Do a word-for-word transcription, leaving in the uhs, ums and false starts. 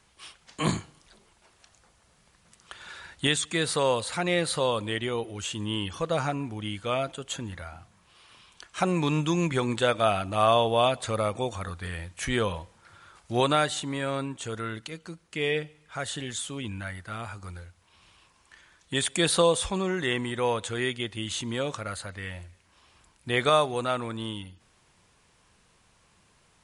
예수께서 산에서 내려오시니 허다한 무리가 쫓으니라. 한 문둥병자가 나와 절하고 가로되 주여 원하시면 저를 깨끗게 하실 수 있나이다 하거늘 예수께서 손을 내밀어 저에게 대시며 가라사대 내가 원하노니